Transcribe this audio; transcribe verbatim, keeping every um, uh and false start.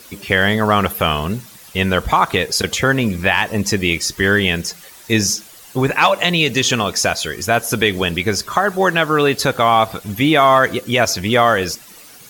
carrying around a phone in their pocket. So turning that into the experience is without any additional accessories. That's the big win, because cardboard never really took off. V R, yes, V R is